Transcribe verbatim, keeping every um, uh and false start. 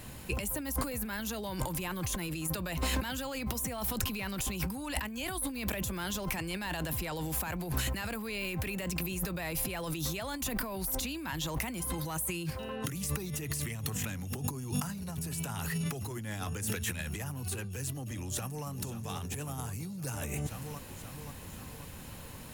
es em eskuje s manželom o vianočnej výzdobe. Manžel jej posiela fotky vianočných gúľ a nerozumie, prečo manželka nemá rada fialovú farbu. Navrhuje jej pridať k výzdobe aj fialových jelenčekov, s čím manželka nesúhlasí. Prispejte k sviatočnému pokoju aj na cestách. Pokojné a bezpečné Vianoce bez mobilu za volantom vám želá Hyundai.